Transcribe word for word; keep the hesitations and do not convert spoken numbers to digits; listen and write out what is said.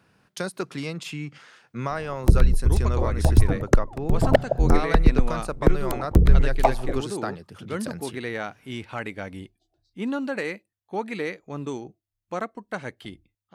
Często klienci mają zalicencjonowany system backupu, ale nie do końca panują nad tym, jakie jest wykorzystanie tych licencji. ಕೋಗಿಲೆಯ ಈ ಹಾಡಿಗಾಗಿ ಇನ್ನೊಂದೆಡೆ ಕೋಗಿಲೆ ಒಂದು ಪರಪುಟ್ಟ ಹಕ್ಕಿ.